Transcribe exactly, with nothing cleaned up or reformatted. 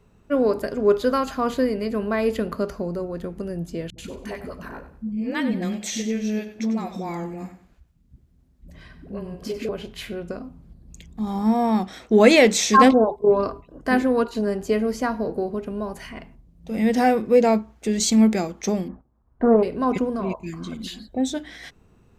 是我在我知道超市里那种卖一整颗头的，我就不能接受，太可怕了。那你能吃就是猪脑花儿吗？嗯，其实我是吃的，哦，我也吃，下但火锅，但是我只能接受下火锅或者冒菜。对，因为它味道就是腥味儿比较重，对，冒猪脑不太好吃。干净。但是